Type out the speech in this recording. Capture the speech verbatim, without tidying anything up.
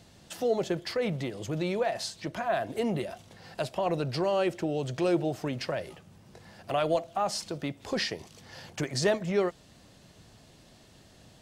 Transformative trade deals with the U S, Japan, India, as part of the drive towards global free trade. And I want us to be pushing to exempt Europe